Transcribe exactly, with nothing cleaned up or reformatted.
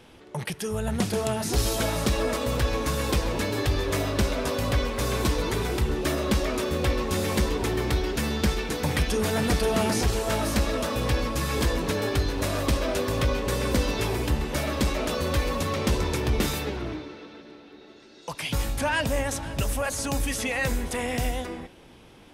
Aunque tú vuelas no te vas. Aunque tú vuelas no te vas. Ok, tal vez no fue suficiente